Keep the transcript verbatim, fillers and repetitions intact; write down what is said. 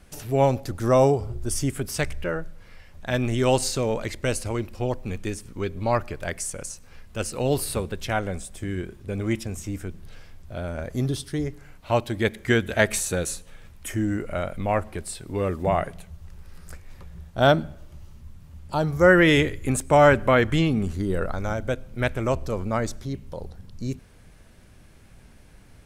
want to grow the seafood sector, and he also expressed how important it is with market access. That's also the challenge to the Norwegian seafood uh, industry, how to get good access to uh, markets worldwide. Um, I'm very inspired by being here, and I bet, met a lot of nice people. Eat